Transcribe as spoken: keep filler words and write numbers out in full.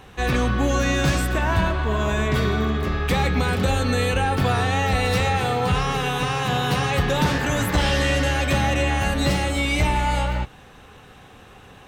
Любуюсь тобой, как Мадонна и Рафаэль. Дом хрустальный на горе для нее.